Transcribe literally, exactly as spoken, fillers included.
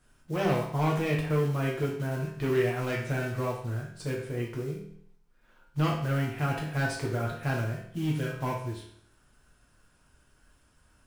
Well, are they at home, my good man, Darya Alexandrovna said vaguely, not knowing how to ask about Anna, either of this